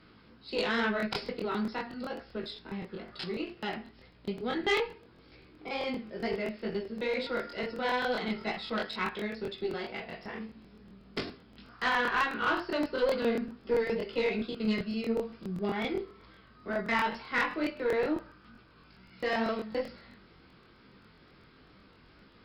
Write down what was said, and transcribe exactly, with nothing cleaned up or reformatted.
She uh, wrote Pippi Longstocking books, which I have yet to read, but like one thing. And like I said, this is very short as well, and it's got short chapters, which we like at bedtime. Uh, I'm also slowly going through The Care and Keeping of You one. We're about halfway through. So this